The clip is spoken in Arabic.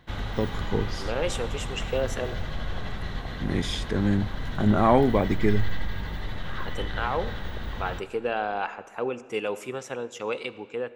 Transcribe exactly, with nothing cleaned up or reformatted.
طبخ خاص. ماشي، مفيش مشكلة، اسألها. ماشي تمام. هنقعه وبعد كده. هتنقعه، بعد كده هتحاول ت- لو في مثلا شوائب وكده